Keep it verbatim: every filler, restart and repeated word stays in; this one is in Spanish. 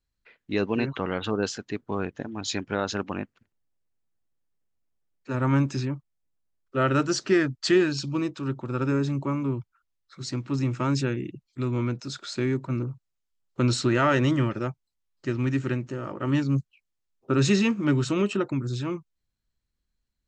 Y es Sí, bonito hablar sobre este tipo de temas, siempre va a ser bonito. claramente sí. La verdad es que sí, es bonito recordar de vez en cuando sus tiempos de infancia y los momentos que usted vio cuando, cuando estudiaba de niño, ¿verdad? Que es muy diferente a ahora mismo. Pero sí, sí, me gustó mucho la conversación.